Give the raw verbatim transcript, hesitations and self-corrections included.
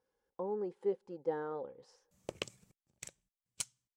Only fifty dollars.